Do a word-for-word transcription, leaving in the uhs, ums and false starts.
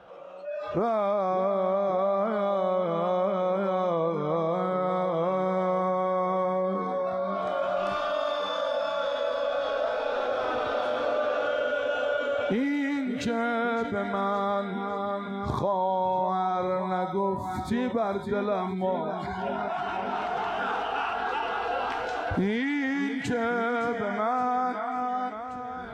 این که به من خواهر نگفتی بر دلم ما، این که به من